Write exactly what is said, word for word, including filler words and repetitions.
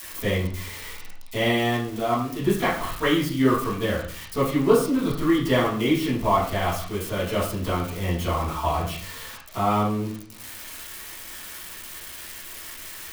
thing. And um, it just got crazier from there. So if you listen to the Three Down Nation podcast with uh, Justin Dunk and John Hodge, um,